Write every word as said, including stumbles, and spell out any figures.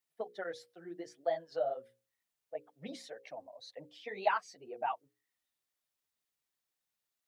filters through this lens of like research almost and curiosity about